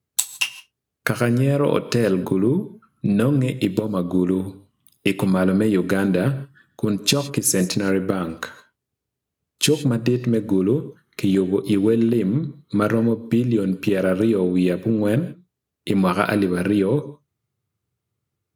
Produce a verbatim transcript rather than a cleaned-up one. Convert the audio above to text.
Kakanyero otel Gulu nonge i boma Gulu i kumalo me Uganda kun cok ki Centenary Bank. Cuk madit me Gulu kiyubo i wel lim maromo bilion pyera aryo wi abungwen i mwaka alip aryo